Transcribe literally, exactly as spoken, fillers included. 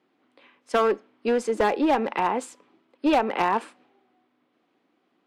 So use the E M S, E M F